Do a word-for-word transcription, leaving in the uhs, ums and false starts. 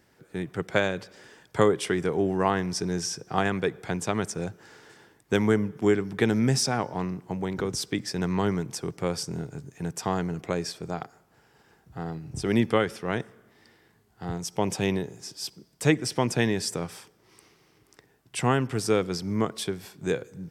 he prepared poetry that all rhymes in his iambic pentameter, then we're, we're going to miss out on, on when God speaks in a moment to a person in a time and a place for that. Um, so we need both, right? And spontaneous, take the spontaneous stuff. Try and preserve as much of the